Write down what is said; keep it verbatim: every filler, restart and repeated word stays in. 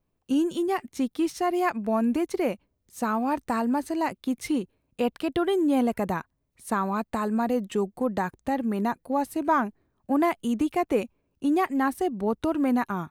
ᱤᱧ ᱤᱧᱟᱹᱜ ᱪᱤᱠᱤᱛᱥᱟ ᱨᱮᱭᱟᱜ ᱵᱚᱱᱫᱮᱡ ᱨᱮ ᱥᱟᱶᱟᱨ ᱛᱟᱞᱢᱟ ᱥᱟᱞᱟᱜ ᱠᱤᱪᱷᱤ ᱮᱴᱠᱮᱴᱚᱲᱮᱧ ᱧᱮᱞ ᱟᱠᱟᱫᱟ ᱾ ᱥᱟᱶᱟᱨ ᱛᱟᱞᱢᱟ ᱨᱮ ᱡᱳᱜᱽᱜᱚ ᱰᱟᱠᱛᱟᱨ ᱢᱮᱱᱟᱜ ᱠᱚᱣᱟ ᱥᱮ ᱵᱟᱝ ᱚᱱᱟ ᱤᱫᱤ ᱠᱟᱛᱮ ᱤᱧᱟᱹᱜ ᱱᱟᱥᱮ ᱵᱚᱛᱚᱨ ᱢᱮᱱᱟᱜᱼᱟ ᱾